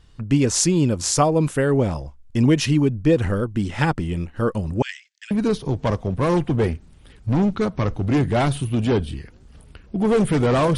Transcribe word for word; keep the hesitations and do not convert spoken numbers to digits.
be a scene of solemn farewell, in which he would bid her be happy in her own way. Dívidas ou para comprar outro bem, nunca para cobrir gastos do dia a dia. O governo federal